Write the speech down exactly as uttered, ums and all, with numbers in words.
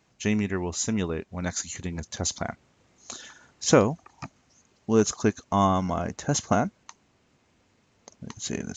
JMeter will simulate when executing a test plan. So let's click on my test plan. Let's say this